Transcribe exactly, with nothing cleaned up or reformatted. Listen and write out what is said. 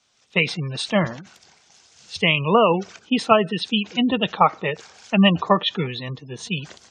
facing the stern. Staying low, he slides his feet into the cockpit and then corkscrews into the seat.